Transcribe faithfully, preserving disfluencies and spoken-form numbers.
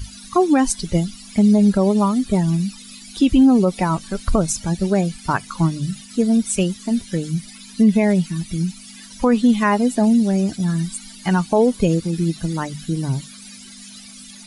"I'll rest a bit and then go along down, keeping a lookout for Puss by the way," thought Corny, feeling safe and free and very happy, for he had his own way at last, and a whole day to lead the life he loved.